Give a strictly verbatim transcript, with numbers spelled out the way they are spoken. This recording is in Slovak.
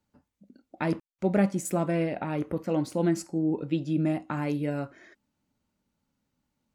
aj po Bratislave, aj po celom Slovensku vidíme aj